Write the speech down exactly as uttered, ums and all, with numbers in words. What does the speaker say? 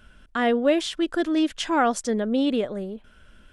I wish we could leave Charleston immediately.